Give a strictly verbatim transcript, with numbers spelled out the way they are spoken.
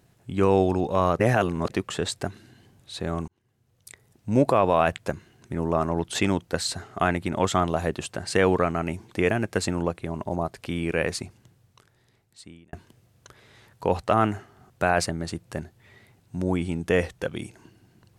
joulua tehälnotyksestä. Se on mukavaa, että minulla on ollut sinut tässä ainakin osan lähetystä seuranani. Tiedän, että sinullakin on omat kiireesi siinä. Kohtaan pääsemme sitten muihin tehtäviin.